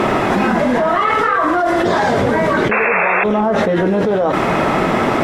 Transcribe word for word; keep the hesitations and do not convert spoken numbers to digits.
বন্ধ না হয় সেই জন্য তো